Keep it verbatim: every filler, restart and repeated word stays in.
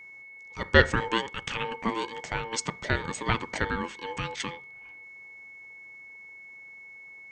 Apart from being academically inclined, Mister Peng is a rather prolific invention.